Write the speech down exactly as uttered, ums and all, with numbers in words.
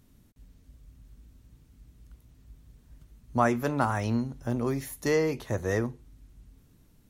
Mae fy nain yn wyth deg heddiw.